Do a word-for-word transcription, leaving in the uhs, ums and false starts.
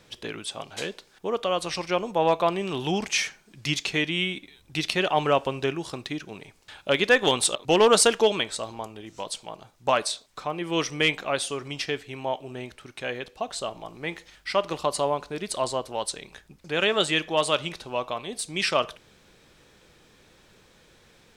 տերության հետ, որը տարածաշրջանում բավականին լուրջ դիրքերի դիրքերը ամրապնդելու խնդիր ունի։ Գիտեք ոնց, բոլորս էլ կողմ ենք սահմանների բացմանը, բայց քանի որ մենք այսօր մինչև հիմա ունենք Թուրքիայի հետ փակ սահման, մենք շատ գլխացավանքներից ազատված էինք։ Դեռևս երկու հազար հինգ թվականից մի շարք